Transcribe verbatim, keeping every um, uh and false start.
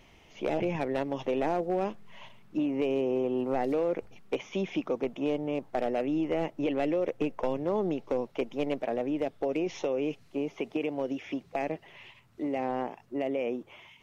Hablamos del agua y del valor específico que tiene para la vida y el valor económico que tiene para la vida. Por eso es que se quiere modificar la, la ley.